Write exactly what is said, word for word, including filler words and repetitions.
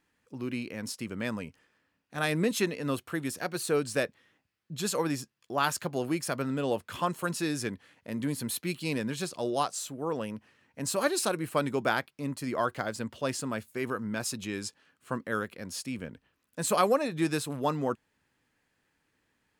Ludi and Stephen Manley. And I had mentioned in those previous episodes that just over these last couple of weeks, I've been in the middle of conferences and, and doing some speaking, and there's just a lot swirling. And so I just thought it'd be fun to go back into the archives and play some of my favorite messages from Eric and Stephen. And so I wanted to do this one more